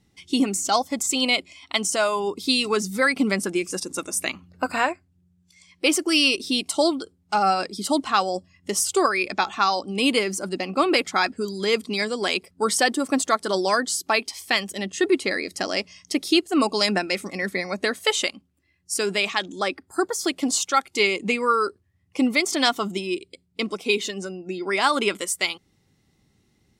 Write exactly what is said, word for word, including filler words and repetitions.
He himself had seen it, and so he was very convinced of the existence of this thing. Okay. Basically, he told uh, he told Powell this story about how natives of the Bengombe tribe who lived near the lake were said to have constructed a large spiked fence in a tributary of Tele to keep the Mokele and Mbembe from interfering with their fishing. So they had, like, purposely constructed, they were convinced enough of the implications and the reality of this thing